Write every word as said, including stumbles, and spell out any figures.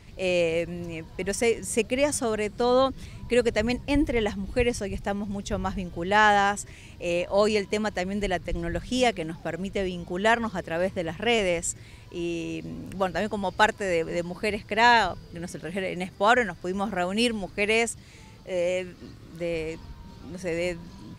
Eh, pero se, se crea sobre todo, creo que también entre las mujeres hoy estamos mucho más vinculadas, eh, hoy el tema también de la tecnología que nos permite vincularnos a través de las redes y bueno, también como parte de, de Mujeres C R A, en Expo Agro nos pudimos reunir mujeres eh, de, no sé, de